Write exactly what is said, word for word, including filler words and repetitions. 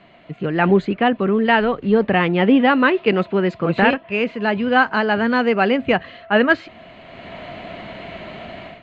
La musical por un lado y otra añadida, May, que nos puedes contar. Pues sí, que es la ayuda a la Dana de Valencia. Además,